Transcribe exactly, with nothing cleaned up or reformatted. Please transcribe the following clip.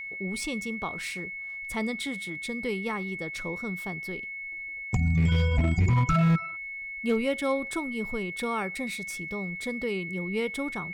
无现金保释，才能制止针对亚裔的仇恨犯罪。纽约州众议会周二正式启动针对纽约州长